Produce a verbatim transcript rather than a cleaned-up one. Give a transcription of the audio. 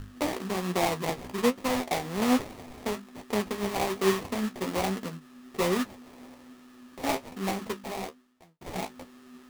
when there was little or no civilization to them in place, cats multiplied and cats